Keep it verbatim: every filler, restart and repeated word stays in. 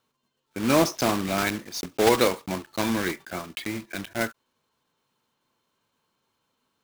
The north town line is the border of Montgomery County and Harrison.